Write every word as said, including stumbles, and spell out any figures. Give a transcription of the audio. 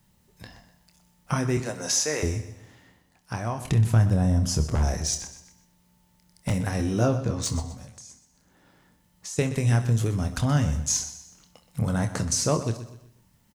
are they gonna say? I often find that I am surprised. And I love those moments. Same thing happens with my clients. When I consult with